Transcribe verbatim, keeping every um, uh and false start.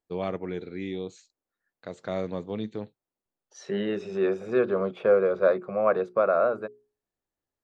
todo árboles, ríos, cascadas, más bonito. Sí, sí, sí, ese se oye muy chévere, o sea, hay como varias paradas de